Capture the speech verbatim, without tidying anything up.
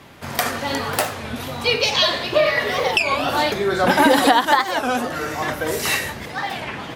Dude, get out of here!